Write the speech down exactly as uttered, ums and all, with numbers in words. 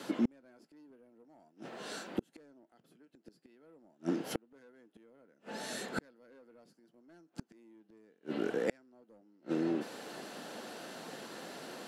medan jag skriver en roman, då ska jag nog absolut inte skriva romanen, för då behöver jag inte göra det. Själva överraskningsmomentet är ju det, en av de